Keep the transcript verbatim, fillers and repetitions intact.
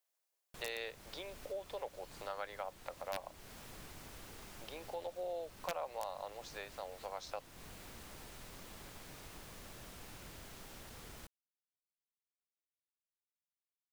で銀行とのこうつながりがあったから、銀行の方から、まあ、もし税理士さんをお探しだ